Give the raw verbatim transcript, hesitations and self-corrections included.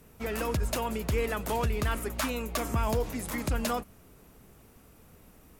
Hello, the stormy gale, I'm balling as a king, cause my hope is built on nothing.